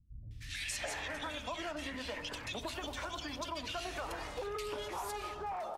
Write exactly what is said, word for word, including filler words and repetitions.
세상에 법이라는 게 있는데 무겁게 칼 붙이기 못하고 있답니까?